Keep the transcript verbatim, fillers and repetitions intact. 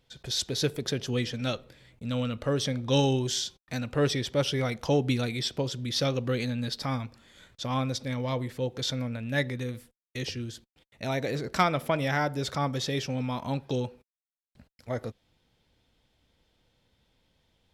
specific situation up. You know, when a person goes, and a person, especially like Kobe, like you're supposed to be celebrating in this time. So I understand why we focusing on the negative issues. And like, it's kind of funny. I had this conversation with my uncle, like a